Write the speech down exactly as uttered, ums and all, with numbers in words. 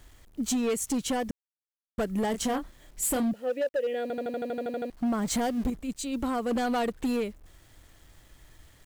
जीएसटीच्या बदलाच्या संभाव्य परिणाम माझ्यात भीतीची भावना वाढतीये.